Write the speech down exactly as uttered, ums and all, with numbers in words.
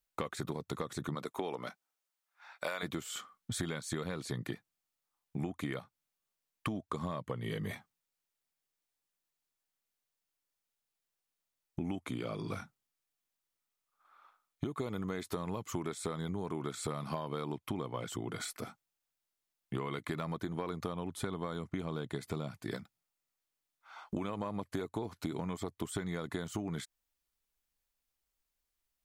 kaksituhattakaksikymmentäkolme. Äänitys Silensio Helsinki. Lukija Tuukka Haapaniemi. Lukijalle. Jokainen meistä on lapsuudessaan ja nuoruudessaan haaveillut tulevaisuudesta. Joillekin ammatin valinta on ollut selvää jo pihaleikeistä lähtien. Unelma-ammattia kohti on osattu sen jälkeen suunnistaa.